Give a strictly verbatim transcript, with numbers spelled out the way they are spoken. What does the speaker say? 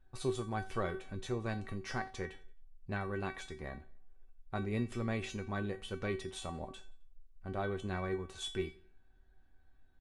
Muscles of my throat, until then contracted, now relaxed again, and the inflammation of my lips abated somewhat, and I was now able to speak.